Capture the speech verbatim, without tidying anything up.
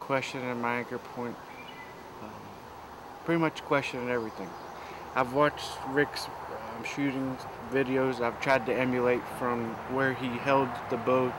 Question and my anchor point. Um, pretty much questioning everything. I've watched Rick's um, shooting videos. I've tried to emulate from where he held the bow